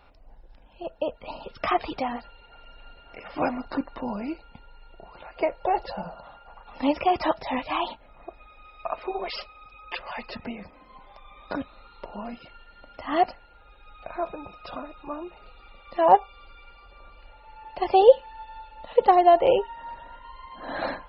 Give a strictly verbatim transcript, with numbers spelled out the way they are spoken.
It, it, it's Cuddly, Dad. If I'm a good boy, will I get better? Let's go, Doctor, okay? I've always tried to be a good boy. Dad? Haven't you tried, Mummy? Dad? Daddy? Don't die, Daddy.